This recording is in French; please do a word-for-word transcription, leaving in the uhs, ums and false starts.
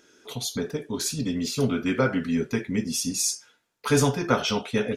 transmettait aussi l'émission de débat Bibliothèque Médicis, présentée par Jean-Pierre